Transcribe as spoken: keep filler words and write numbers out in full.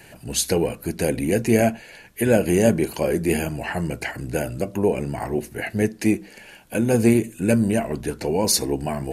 مستوى قتاليتها إلى غياب قائدها محمد حمدان دقلو المعروف بحميدتي، الذي لم يعد يتواصل مع